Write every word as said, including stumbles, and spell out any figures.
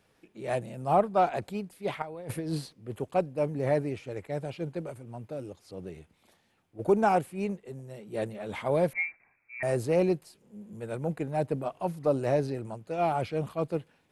يعني النهارده اكيد في حوافز بتقدم لهذه الشركات عشان تبقى في المنطقه الاقتصاديه، وكنا عارفين ان يعني الحوافز ما زالت من الممكن انها تبقى افضل لهذه المنطقه عشان خاطر